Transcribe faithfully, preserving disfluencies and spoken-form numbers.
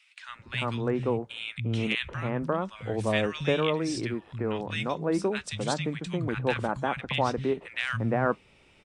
become legal in Canberra, although federally it is still not legal. So that's interesting. We talk about that for quite a bit, and our